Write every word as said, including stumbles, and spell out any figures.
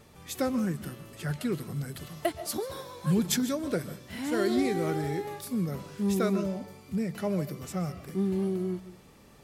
下の入ったらひゃっキロとかないとえそんなむちゃくちゃ重たいな。だから家があれ積んだら下のね鴨居とか下がって、うん